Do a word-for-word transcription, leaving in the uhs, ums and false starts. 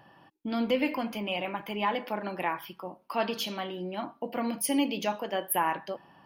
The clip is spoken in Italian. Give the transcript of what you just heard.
Non deve contenere materiale pornografico, codice maligno o promozione di gioco d'azzardo.